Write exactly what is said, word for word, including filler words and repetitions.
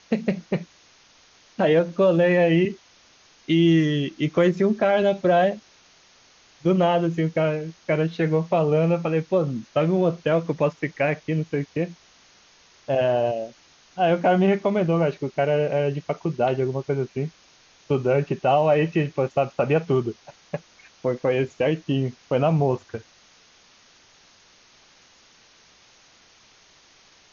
Aí eu colei aí e, e conheci um cara na praia, do nada, assim, o cara, o cara chegou falando, eu falei, pô, sabe um hotel que eu posso ficar aqui, não sei o quê. É... Aí o cara me recomendou, acho que o cara era de faculdade, alguma coisa assim, estudante e tal, aí tipo, sabe, sabia tudo. Foi, foi certinho, foi na mosca.